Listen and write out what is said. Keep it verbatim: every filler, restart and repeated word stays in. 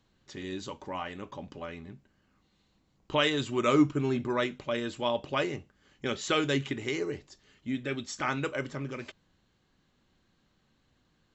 tears or crying or complaining. Players would openly berate players while playing, you know, so they could hear it. You, they would stand up every time they got a